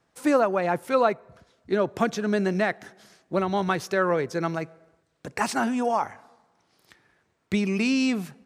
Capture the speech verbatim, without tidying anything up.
feel that way. I feel like, you know, punching them in the neck when I'm on my steroids. And I'm like, but that's not who you are. Believe